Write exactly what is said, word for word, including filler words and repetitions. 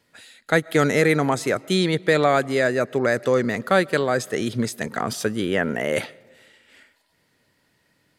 Kaikki on erinomaisia tiimipelaajia ja tulee toimeen kaikenlaisten ihmisten kanssa jne.